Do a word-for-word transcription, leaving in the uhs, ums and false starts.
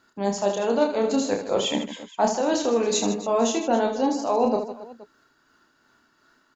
საჯარო და კერძო სექტორში. ასევე სურვილის შემთხვევაში განაგრძობს სწავლა დოქტორად.